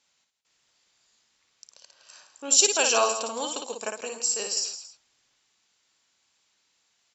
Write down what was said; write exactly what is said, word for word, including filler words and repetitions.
включи пожалуйста музыку про принцесс